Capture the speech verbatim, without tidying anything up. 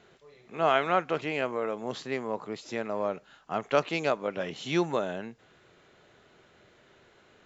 No, I'm not talking about a Muslim or Christian or what. I'm talking about a human